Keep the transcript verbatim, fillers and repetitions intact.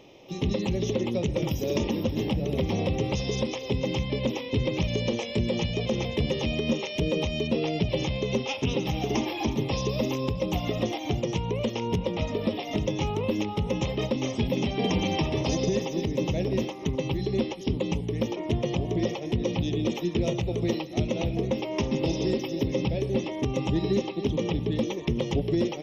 Obe